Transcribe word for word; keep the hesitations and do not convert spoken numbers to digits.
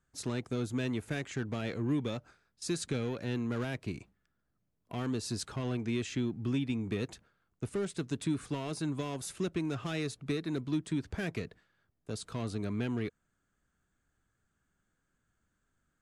like those manufactured by Aruba, Cisco, and Meraki. Armis is calling the issue bleeding bit. The first of the two flaws involves flipping the highest bit in a Bluetooth packet, thus causing a memory